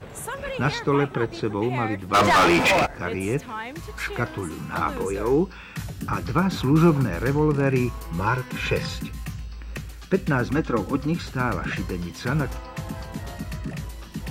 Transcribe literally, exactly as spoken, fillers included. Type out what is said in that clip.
Na stole pred sebou mali dva balíčky kariet, škatuľu nábojov a dva služobné revolvery Mark šesť. pätnásť metrov od nich stála šibenica, na